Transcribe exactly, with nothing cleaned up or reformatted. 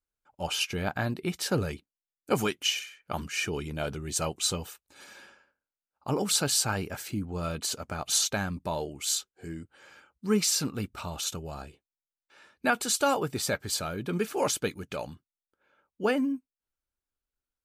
Austria and Italy, of which I'm sure you know the results of. I'll also say a few words about Stan Bowles, who recently passed away. Now, to start with this episode, and before I speak with Dom, when